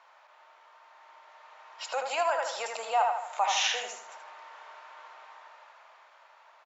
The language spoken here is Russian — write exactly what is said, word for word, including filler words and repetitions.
Что делать, если я фашист?